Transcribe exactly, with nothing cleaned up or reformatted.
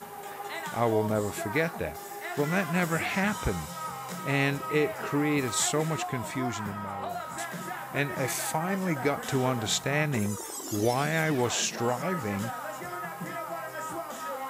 I will never forget that. Well, that never happened. And it created so much confusion in my life. And I finally got to understanding why I was striving